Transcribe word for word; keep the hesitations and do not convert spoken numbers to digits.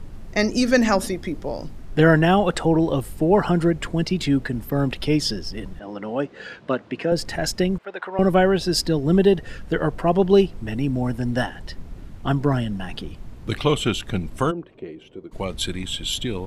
and even healthy people. There are now a total of four hundred twenty-two confirmed cases in Illinois, but because testing for the coronavirus is still limited, there are probably many more than that. I'm Brian Mackey. The closest confirmed case to the Quad Cities is still